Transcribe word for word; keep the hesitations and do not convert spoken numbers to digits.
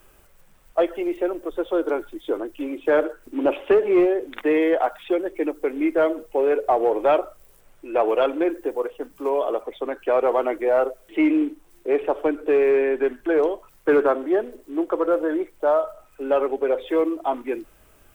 hay que iniciar un proceso de transición, hay que iniciar una serie de acciones que nos permitan poder abordar laboralmente, por ejemplo, a las personas que ahora van a quedar sin esa fuente de empleo, pero también nunca perder de vista la recuperación ambiental.